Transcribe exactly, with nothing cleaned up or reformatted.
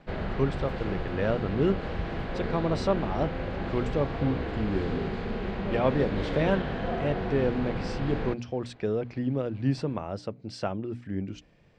kulstof, der ligger lagret dernede, så kommer der så meget kulstof ud i, øh, ja, op i atmosfæren, at øh, man kan sige, at bundtrawl skader klimaet lige så meget som den samlede flyindustri.